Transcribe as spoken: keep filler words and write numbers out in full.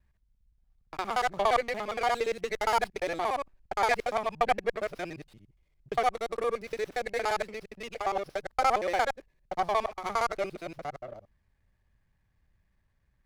अहाँ घर में हमरा लेल जे काज केलहुँ ताकि हम बड्ड प्रसन्न छी। जब ककरो विशेषज्ञ राजनीतिक आवश्यकता होयत तऽ हम अहाँक अनुशंसा करब।